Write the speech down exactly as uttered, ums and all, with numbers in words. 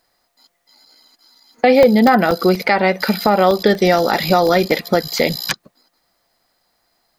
Byddai hyn yn annog gweithgaredd corfforol dyddiol a rheolaidd i'r plentyn